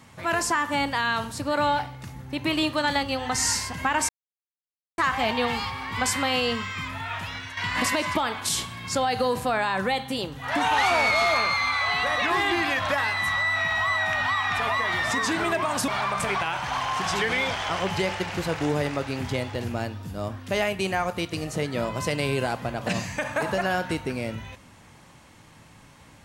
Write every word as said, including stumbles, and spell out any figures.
Para sa akin, um, siguro, pipiliin ko na lang yung mas... Para sa akin, yung mas may... Mas may punch. So I go for uh, red team. Two points for red team. You needed that! Si Jimmy na ba ang magsalita? Si Jimmy? Ang objective ko sa buhay maging gentleman, no? Kaya hindi na ako titingin sa inyo kasi nahihirapan ako. Dito na lang titingin.